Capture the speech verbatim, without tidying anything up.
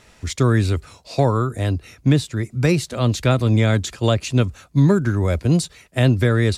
Stories of horror and mystery based on Scotland Yard's collection of murder weapons and various